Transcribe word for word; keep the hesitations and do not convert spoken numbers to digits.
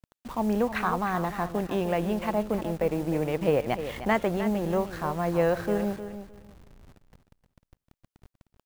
พอมีลูกค้ามานะคะคุณอิงและยิ่งถ้าได้คุณอิงไปรีวิวในเพจเนี่ยน่าจะยิ่งมีลูกค้ามาเยอะขึ้น